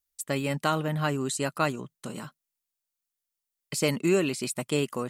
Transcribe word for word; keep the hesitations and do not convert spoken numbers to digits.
talvenhajuisia kajuuttoja. Sen yöllisistä keikoista